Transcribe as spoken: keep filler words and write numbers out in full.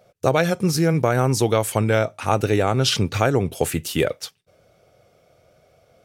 Dabei hätten sie in Bayern sogar von der hadrianischen Teilung profitiert.